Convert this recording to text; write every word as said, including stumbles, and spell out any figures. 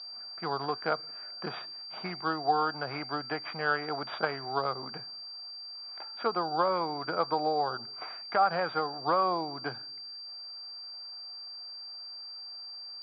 If you were to look up this Hebrew word in the Hebrew dictionary, it would say road. So the road of the Lord. God has a road